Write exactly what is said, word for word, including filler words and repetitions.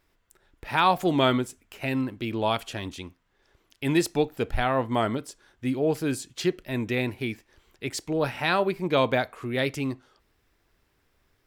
Powerful moments can be life-changing. In this book, The Power of Moments, the authors Chip and Dan Heath explore how we can go about creating